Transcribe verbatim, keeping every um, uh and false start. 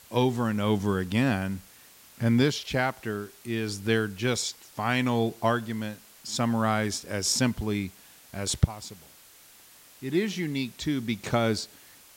over and over again. And this chapter is their just final argument summarized as simply as possible. It is unique, too, because